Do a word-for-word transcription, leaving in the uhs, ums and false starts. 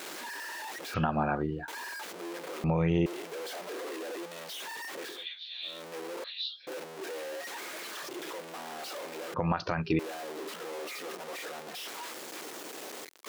Es una maravilla. Muy con más tranquilidad.